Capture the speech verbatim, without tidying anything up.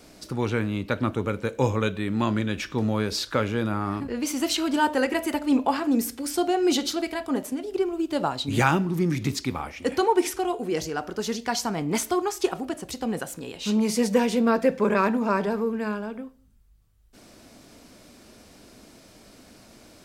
stvoření, tak na to berte ohledy, maminečko moje zkažená. Vy si ze všeho děláte legraci takovým ohavným způsobem, že člověk nakonec neví, kdy mluvíte vážně. Já mluvím vždycky vážně. Tomu bych skoro uvěřila, protože říkáš samé nestoudnosti a vůbec se přitom nezasměješ. Mně se zdá, že máte po ránu hádavou náladu.